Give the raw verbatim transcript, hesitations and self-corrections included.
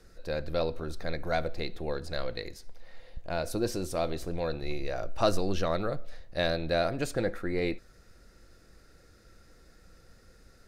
uh, developers kind of gravitate towards nowadays. Uh, so this is obviously more in the uh, puzzle genre, and uh, I'm just going to create